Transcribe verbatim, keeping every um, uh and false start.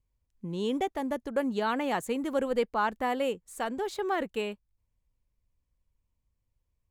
நீண்ட தந்தத்துடன் யானை அசைந்து வருவதைப் பார்த்தாலே சந்தோஷமா இருக்கே.